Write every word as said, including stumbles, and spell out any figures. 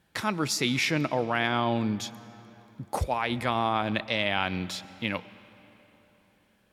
conversation around Qui-Gon and, you know,